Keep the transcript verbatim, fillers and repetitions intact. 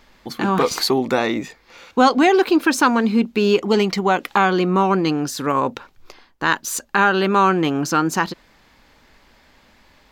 with oh, books all day. Well, we're looking for someone who'd be willing to work early mornings, Rob. That's early mornings on Saturday.